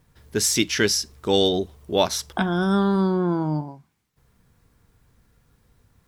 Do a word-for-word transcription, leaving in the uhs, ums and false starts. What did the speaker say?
the citrus gall wasp. Oh.